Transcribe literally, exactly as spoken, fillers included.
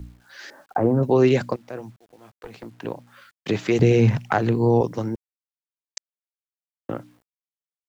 Ahí me podrías contar un poco más, por ejemplo, ¿prefieres algo donde